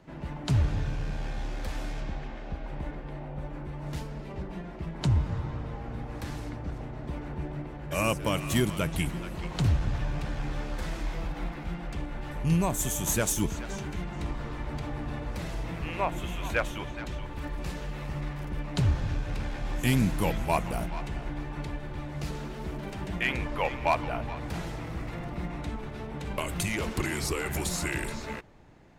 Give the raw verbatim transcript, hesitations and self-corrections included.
A partir daqui, nosso sucesso, nosso sucesso incomoda, incomoda. Aqui a presa é você.